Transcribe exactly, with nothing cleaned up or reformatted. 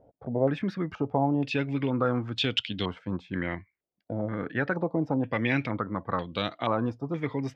Próbowaliśmy sobie przypomnieć, jak wyglądają wycieczki do Oświęcimia. E, Ja tak do końca nie pamiętam tak naprawdę, ale niestety wychodzę z